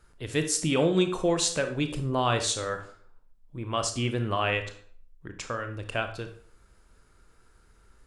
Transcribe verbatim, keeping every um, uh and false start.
If it's the only course that we can lie, sir, we must even lie it, returned the captain.